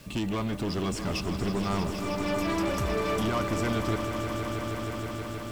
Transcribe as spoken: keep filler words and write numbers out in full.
Ki glavni tužilac Haškog tribunala. Jaka zemlja treba